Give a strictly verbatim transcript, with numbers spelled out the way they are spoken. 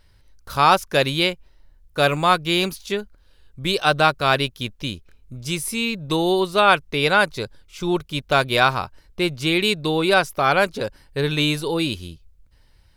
खास करियै कर्मा गेम्स च बी अदाकारी कीती, जिसी दो ज्हार तेरां च शूट कीता गेआ हा ते जेह्‌ड़ी दो ज्हार सतारां च रिलीज होई ही।